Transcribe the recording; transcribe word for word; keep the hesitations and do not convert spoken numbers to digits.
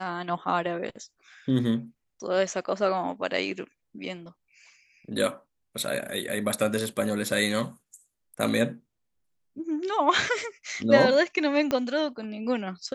americanos, árabes, Ujú. toda esa cosa como para ir viendo. Ya. O sea, hay, hay bastantes españoles ahí, ¿no? También. No, la verdad ¿No? es que no me he encontrado con ninguno.